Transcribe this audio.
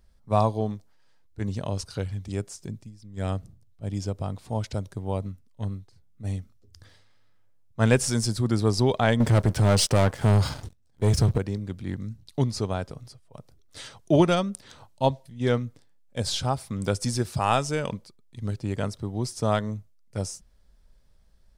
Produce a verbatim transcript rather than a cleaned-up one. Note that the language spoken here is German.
warum bin ich ausgerechnet jetzt in diesem Jahr bei dieser Bank Vorstand geworden? Und nee, mein letztes Institut, das war so eigenkapitalstark, ach, wäre ich doch bei dem geblieben und so weiter und so fort. Oder ob wir es schaffen, dass diese Phase, und ich möchte hier ganz bewusst sagen, dass